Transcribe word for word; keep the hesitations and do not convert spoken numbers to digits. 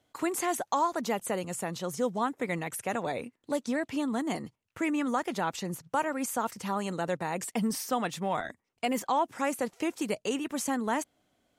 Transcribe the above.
Quince has all the jet-setting essentials you'll want for your next getaway, like European linen, premium luggage options, buttery soft Italian leather bags, and so much more. And is all priced at fifty to eighty percent less.